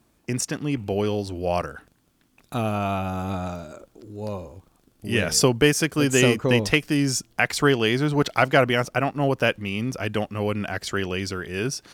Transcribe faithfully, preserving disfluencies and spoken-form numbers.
instantly boils water. Uh, whoa. Weird. Yeah, so basically That's they, so cool. they take these X-ray lasers, which I've got to be honest, I don't know what that means. I don't know what an X-ray laser is.